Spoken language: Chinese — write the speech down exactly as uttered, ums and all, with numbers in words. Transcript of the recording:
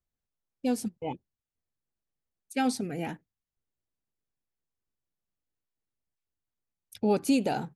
叫什么呀？叫什么呀？我记得